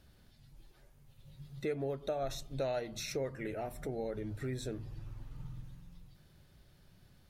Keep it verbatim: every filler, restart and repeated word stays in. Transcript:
Demotas died shortly afterward in prison.